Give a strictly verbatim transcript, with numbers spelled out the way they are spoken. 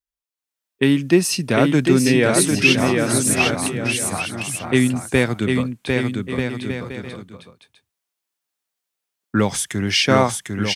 Et il décida de donner à ce chat et une paire de bottes. Lorsque le chat